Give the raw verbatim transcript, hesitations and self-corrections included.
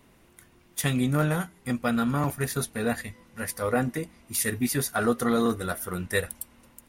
Changuinola en Panamá ofrece hospedaje, restaurante y servicios al otro lado de la frontera.